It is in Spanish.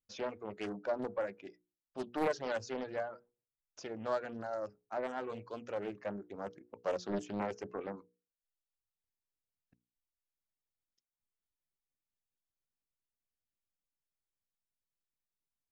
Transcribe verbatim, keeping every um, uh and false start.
como que educando para que futuras generaciones ya se, no hagan nada, hagan algo en contra del cambio climático para solucionar este problema.